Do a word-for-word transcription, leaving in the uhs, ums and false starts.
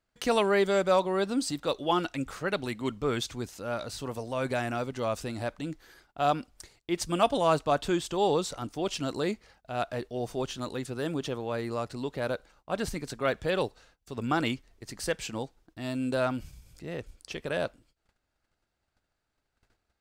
Killer reverb algorithms. You've got one incredibly good boost with uh, a sort of a low gain overdrive thing happening. Um, it's monopolized by two stores, unfortunately, uh, or fortunately for them, whichever way you like to look at it. I just think it's a great pedal. For the money, it's exceptional, and um, yeah, check it out.